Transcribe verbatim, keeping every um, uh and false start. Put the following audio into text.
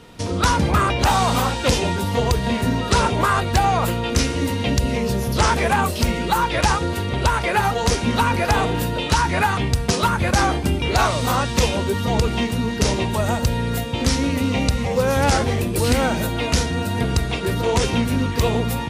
Lock my door, my door before you. Lock my door. Lock it out, lock it out, lock it out, lock it out, lock it out, lock it out. Lock my door before you go away. Where, where, before you go.